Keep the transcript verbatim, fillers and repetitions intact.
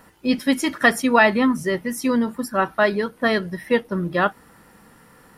Yeṭṭef-itt-id Qasi Waɛli sdat-s, yiwen ufus ɣef wayeḍ, tayeḍ deffir temgerḍt.